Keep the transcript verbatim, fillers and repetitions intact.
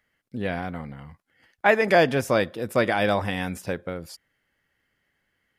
Yeah, I don't know. I think I just like, it's like idle hands type of